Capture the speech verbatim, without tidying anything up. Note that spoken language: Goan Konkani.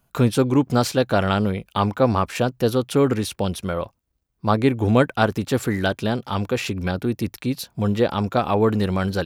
खंयचो ग्रूप नासल्या कारणानूय आमकां म्हापश्यांत तेचो चड रिस्पॉन्स मेळ्ळो. मागीर घुमट आरतीच्या फिल्डांतल्यान आमकां शिगम्यांतूय तितकीच, म्हणजे आमकां आवड निर्माण जाली